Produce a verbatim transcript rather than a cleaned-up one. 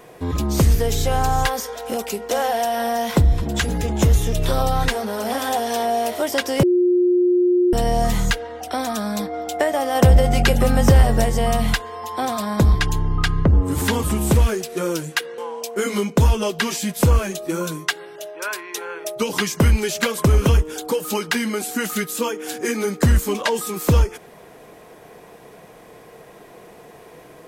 Sizde şans yok ki be, çünkü cesurdan yana hep fırsatı be. uh, Bedeller ödedik hepimize bece. uh. Wir fahren zu zweit, yeah, im Impala durch die Zeit, yeah. Doch ich bin nicht ganz bereit, Kopf voll Demons für für zwei, innen kühl von außen frei.